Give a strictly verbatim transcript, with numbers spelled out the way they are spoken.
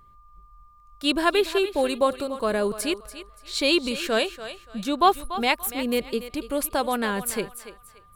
কিভাবে সেই পরিবর্তন করা উচিত সেই বিষয়ে জুবফ ম্যাক্সমিনের একটি প্রস্তাবনা আছে।